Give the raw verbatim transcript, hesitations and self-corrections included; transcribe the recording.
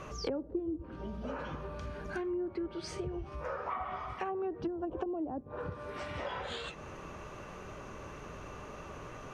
Eu quem? Ai, meu Deus do céu. Ai, meu Deus, aqui tá molhado.